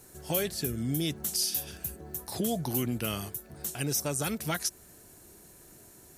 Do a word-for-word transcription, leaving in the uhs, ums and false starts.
Heute mit Co-Gründer eines rasant wachsenden